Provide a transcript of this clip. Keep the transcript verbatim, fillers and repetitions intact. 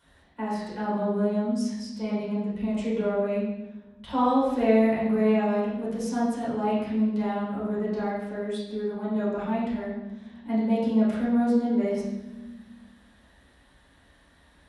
asked Elma Williams, standing in the pantry doorway, tall, fair, and gray-eyed, with the sunset light coming down over the dark firs through the window behind her, and making a primrose nimbus